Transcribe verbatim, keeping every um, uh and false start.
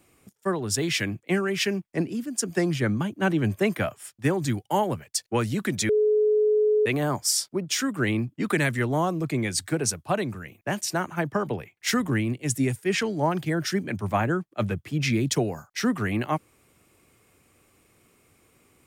fertilization, aeration, and even some things you might not even think of. They'll do all of it, while you can do anything else. With TruGreen, you can have your lawn looking as good as a putting green. That's not hyperbole. TruGreen is the official lawn care treatment provider of the P G A Tour. TruGreen offers